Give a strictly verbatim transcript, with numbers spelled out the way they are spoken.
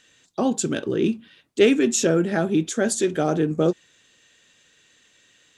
Ultimately, David showed how he trusted God in both